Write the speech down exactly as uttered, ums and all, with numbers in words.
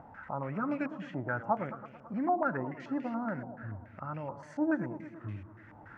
あの山口市が多分今まで一番、うん、あのすぐに、うん